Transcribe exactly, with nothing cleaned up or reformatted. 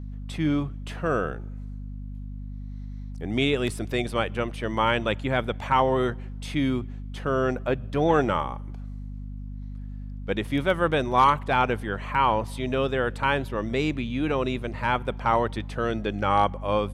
to turn. Immediately, some things might jump to your mind, like you have the power to turn a doorknob. But if you've ever been locked out of your house, you know there are times where maybe you don't even have the power to turn the knob of